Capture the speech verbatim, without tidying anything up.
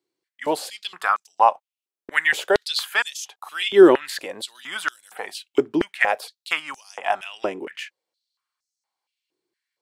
You will see them down below. When your script is finished, create your own skins or user interface with BlueCat's K U I M L language.